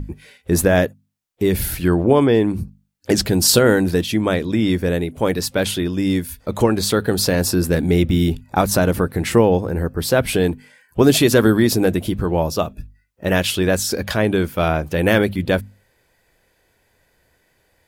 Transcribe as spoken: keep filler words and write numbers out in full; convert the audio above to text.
is that if your woman is concerned that you might leave at any point, especially leave according to circumstances that may be outside of her control and her perception, well, then she has every reason then to keep her walls up. And actually, that's a kind of uh, dynamic you definitely